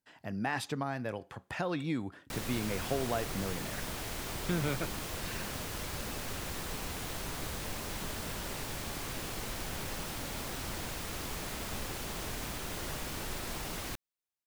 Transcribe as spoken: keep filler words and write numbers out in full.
and mastermind that'll propel you to being a whole life millionaire.